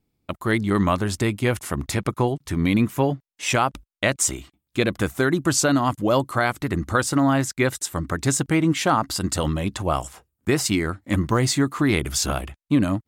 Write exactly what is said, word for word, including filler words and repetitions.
Upgrade your Mother's Day gift from typical to meaningful? Shop Etsy. Get up to thirty percent off well-crafted and personalized gifts from participating shops until May twelfth. This year, embrace your creative side. You know,